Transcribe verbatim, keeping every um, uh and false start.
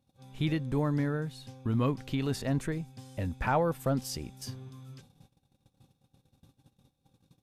heated door mirrors, remote keyless entry, and power front seats.